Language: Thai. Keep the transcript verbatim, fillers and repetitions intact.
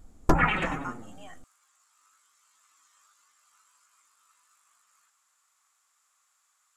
ตอนนี้เนี่ย